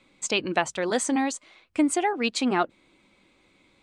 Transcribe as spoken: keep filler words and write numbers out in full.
Estate investor listeners, consider reaching out